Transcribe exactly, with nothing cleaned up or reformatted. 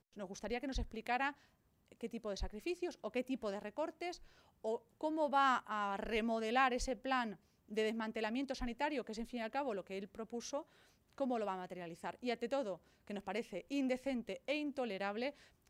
Nos gustaría que nos explicara qué tipo de sacrificios o qué tipo de recortes o cómo va a remodelar ese plan de desmantelamiento sanitario, que es, en fin y al cabo, lo que él propuso, cómo lo va a materializar. Y, ante todo, que nos parece indecente e intolerable